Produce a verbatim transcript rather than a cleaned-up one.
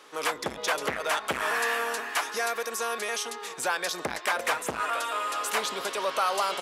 Нужен ключ от города. Я в этом замешан, замешан как картан. Слышь, не хотела таланта.